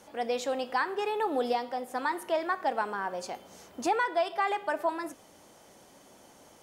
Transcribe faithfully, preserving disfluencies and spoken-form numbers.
પ્રદેશોની કામગીરીનું મૂલ્યાંકન સમાન સ્કેલમાં કરવામાં આવે છે, જેમાં ગઈકાલે પરફોર્મન્સ